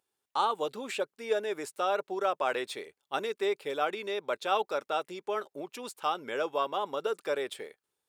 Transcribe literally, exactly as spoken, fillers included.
આ વધુ શક્તિ અને વિસ્તાર પૂરા પાડે છે અને તે ખેલાડીને બચાવકર્તાથી પણ ઊંચું સ્થાન મેળવવામાં મદદ કરે છે.